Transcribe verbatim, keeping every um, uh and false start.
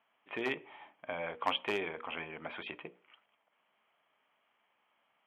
euh, quand j'étais, quand j'avais ma société.